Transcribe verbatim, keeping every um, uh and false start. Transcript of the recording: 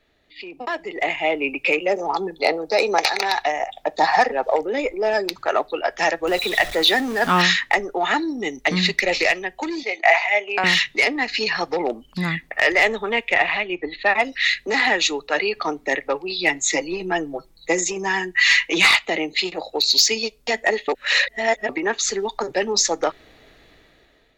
في بعض الأهالي لكي لا نعمم، لأنه دائما أنا أتهرب أو لا يمكن أقول أتهرب ولكن أتجنب آه. أن أعمم الفكرة بأن كل الأهالي آه. لأن فيها ظلم نعم. لأن هناك أهالي بالفعل نهجوا طريقا تربويا سليما متزنا يحترم فيه خصوصية الفرد، بنفس الوقت بنوا صداقة